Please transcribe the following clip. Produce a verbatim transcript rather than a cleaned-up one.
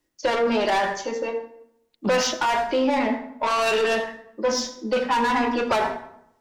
चल नहीं रहा अच्छे से। बस आती है और बस दिखाना है कि पढ़